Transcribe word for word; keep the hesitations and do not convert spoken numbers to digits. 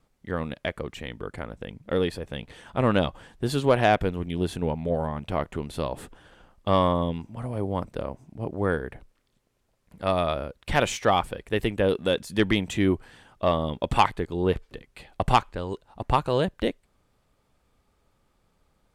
your own echo chamber kind of thing, or at least I think. I don't know. This is what happens when you listen to a moron talk to himself. Um, what do I want though? What word? Uh, catastrophic. They think that that's, they're being too um, apocalyptic. Apocalyptic. Apocalyptic.